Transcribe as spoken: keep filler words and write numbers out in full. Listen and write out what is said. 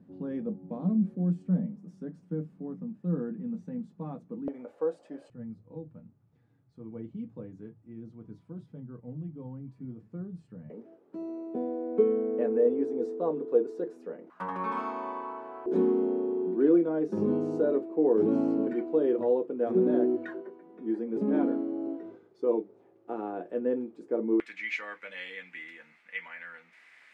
play the bottom four strings, the sixth, fifth, fourth, and third, in the same spots, but leaving the first two strings open. So the way he plays it is with his first finger only going to the third string, and then using his thumb to play the sixth string. Really nice set of chords to be played all up and down the neck using this pattern. So, uh, and then just got to move it to G sharp and A and B and A minor and